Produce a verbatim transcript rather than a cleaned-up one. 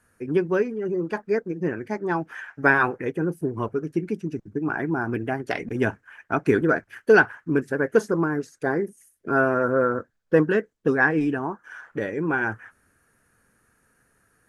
nhưng với cắt ghép những hình ảnh khác nhau vào để cho nó phù hợp với cái chính cái chương trình khuyến mãi mà mình đang chạy bây giờ. Đó, kiểu như vậy, tức là mình sẽ phải customize cái uh, template từ a i đó để mà